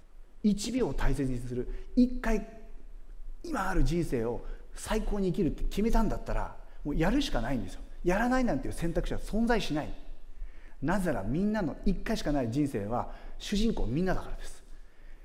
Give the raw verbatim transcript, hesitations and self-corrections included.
いちびょうを大切にする。一回今ある人生を最高に生きるって決めたんだったらもうやるしかないんですよ。やらないなんていう選択肢は存在しない。なぜならみんなの一回しかない人生は主人公みんなだからです。